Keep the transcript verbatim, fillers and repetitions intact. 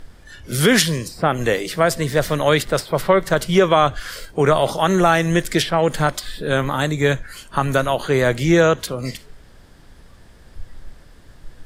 Vision Sunday. Ich weiß nicht, wer von euch das verfolgt hat, hier war oder auch online mitgeschaut hat. Ähm, einige haben dann auch reagiert und